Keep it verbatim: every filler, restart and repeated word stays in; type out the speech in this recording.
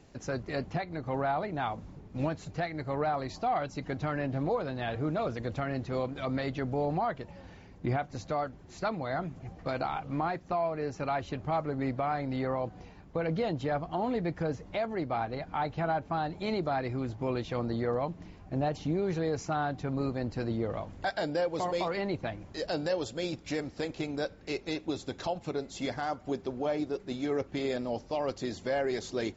It's a, a technical rally. Now, once the technical rally starts, it could turn into more than that. Who knows? It could turn into a, a major bull market. You have to start somewhere, but I, my thought is that I should probably be buying the euro. But again, Jeff, only because everybody, I cannot find anybody who's bullish on the euro, and that's usually a sign to move into the euro. And there was or, me, or anything. And there was me, Jim, thinking that it, it was the confidence you have with the way that the European authorities variously